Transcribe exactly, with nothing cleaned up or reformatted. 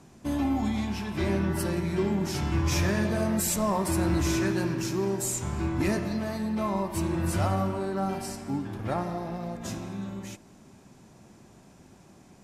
Ujrzy więcej już, siedem sosen, siedem brzóz, jednej nocy cały las utracił.